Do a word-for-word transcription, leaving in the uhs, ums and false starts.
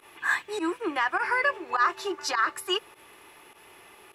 You've never heard of Wacky Jaxie?